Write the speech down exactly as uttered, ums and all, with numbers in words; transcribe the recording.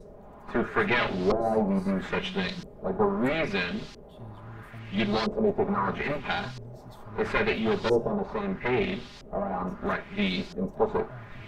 to forget why we do such things. Like the reason you'd want somebody to acknowledge impact is so that you're both on the same page around like the implicit